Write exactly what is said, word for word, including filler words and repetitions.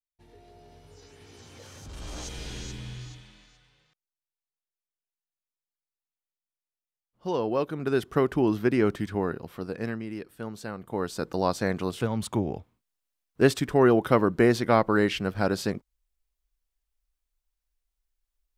Hello, welcome to this Pro Tools video tutorial for the Intermediate Film Sound course at the Los Angeles Film School. This tutorial will cover basic operation of how to sync